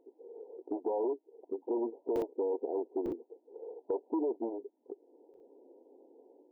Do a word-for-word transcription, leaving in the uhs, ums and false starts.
Today, the city still says unfinished. As soon as we